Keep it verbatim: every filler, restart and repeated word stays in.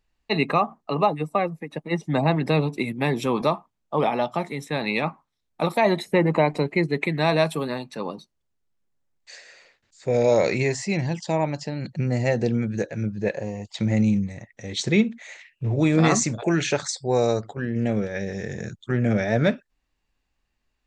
ذلك البعض يفرط في تقليص المهام لدرجة إهمال الجودة أو العلاقات الإنسانية. القاعدة تساعدك على التركيز لكنها لا تغني عن التوازن. فياسين، هل ترى مثلا أن هذا المبدأ، مبدأ ثمانين عشرين، هو نعم. يناسب كل شخص وكل نوع كل نوع عمل؟